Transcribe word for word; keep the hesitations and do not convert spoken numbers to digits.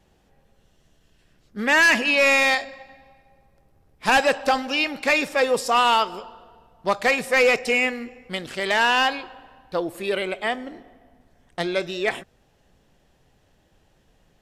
ما هي هذا التنظيم؟ كيف يصاغ وكيف يتم؟ من خلال توفير الأمن الذي يحمي